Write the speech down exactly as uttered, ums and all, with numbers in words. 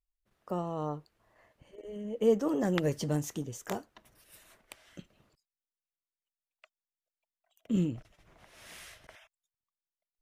か。へえ、え、どんなのが一番好きですか？うん。